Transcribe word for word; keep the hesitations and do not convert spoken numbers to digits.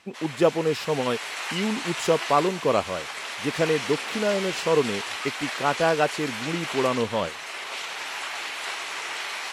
উদযাপনের সময় ইউল উৎসব পালন করা হয়, যেখানে দক্ষিণায়নের স্মরণে একটি কাটা গাছের গুঁড়ি পোড়ানো হয়।